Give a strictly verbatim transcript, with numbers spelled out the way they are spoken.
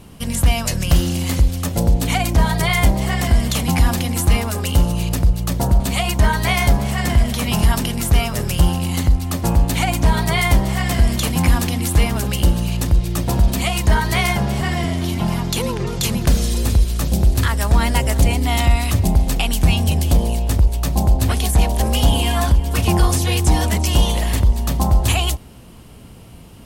Can you stay with me? Hey darling, can you come, can you stay with me? Hey darling, can you come, can you stay with me? Hey darling, can you come, can you stay with me? Hey darling, can you come, can you, can you? I got wine, I got dinner, anything you need. We can skip the meal, we can go straight to the deed.